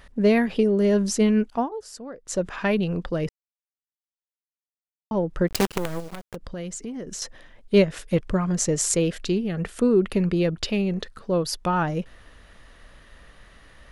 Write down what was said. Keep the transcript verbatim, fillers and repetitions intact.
There he lives in all sorts of hiding places. All particular what the place is. If it promises safety and food can be obtained close by,